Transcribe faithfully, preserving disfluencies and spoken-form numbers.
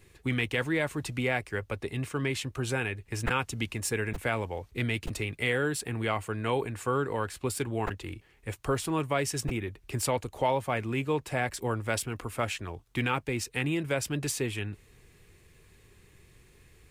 We make every effort to be accurate, but the information presented is not to be considered infallible. It may contain errors, and we offer no inferred or explicit warranty. If personal advice is needed, consult a qualified legal, tax, or investment professional. Do not base any investment decision